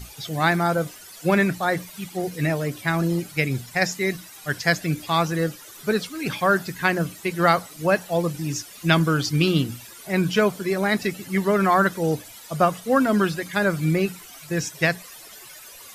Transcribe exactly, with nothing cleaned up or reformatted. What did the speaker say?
This will rhyme out of one in five people in L A County getting tested are testing positive, but it's really hard to kind of figure out what all of these numbers mean. And Joe, for The Atlantic, you wrote an article about four numbers that kind of make this death